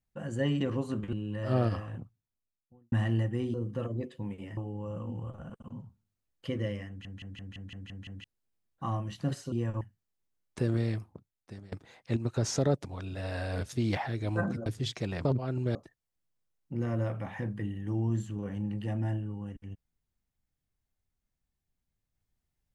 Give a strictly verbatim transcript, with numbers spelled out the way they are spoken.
بقى زي الرز اه. بالمهلبية درجتهم يعني و- و- كده يعني. اه مش نفس هي. تمام. تمام. المكسرات ولا في حاجة لا ممكن؟ ما لا فيش كلام طبعا ما. لا لا، بحب اللوز وعين الجمل